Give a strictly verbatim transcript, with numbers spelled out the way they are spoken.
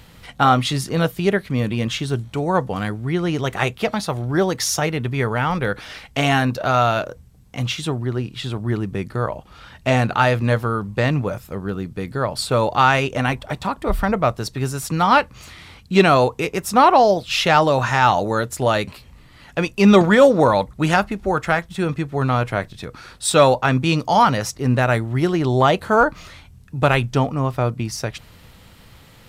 Um, she's in a theater community, and she's adorable. And I really, like, I get myself real excited to be around her. And uh, and she's a really, she's a really big girl. And I have never been with a really big girl. So I, and I, I talked to a friend about this because it's not, you know, it, it's not all shallow Hal where it's like, I mean, in the real world, we have people we're attracted to and people we're not attracted to. So I'm being honest in that I really like her, but I don't know if I would be sexually